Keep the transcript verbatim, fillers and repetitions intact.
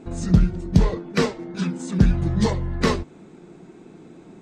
It's me, my, it's me, my.